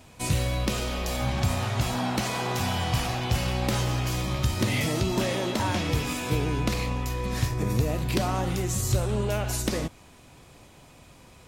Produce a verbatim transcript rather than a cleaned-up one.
And when I think that God, His Son, not spent